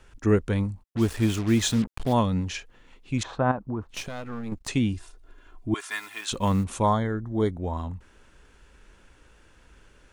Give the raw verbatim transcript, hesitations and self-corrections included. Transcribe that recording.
dripping with his recent plunge, he sat with chattering teeth within his unfired wigwam.